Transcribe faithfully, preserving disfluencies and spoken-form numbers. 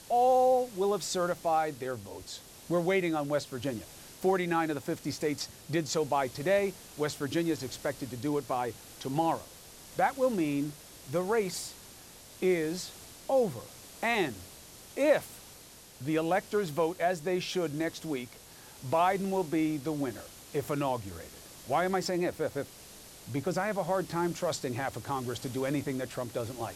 all will have certified their votes. We're waiting on West Virginia. forty-nine of the fifty states did so by today. West Virginia is expected to do it by tomorrow. That will mean the race is over. And if the electors vote as they should next week, Biden will be the winner if inaugurated. Why am I saying if, if, if? Because I have a hard time trusting half of Congress to do anything that Trump doesn't like.